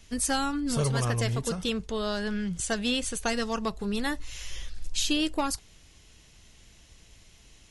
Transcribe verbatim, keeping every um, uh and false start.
Mulțumesc că ți-ai făcut timp să vii, să stai de vorbă cu mine și cu ascultătorii.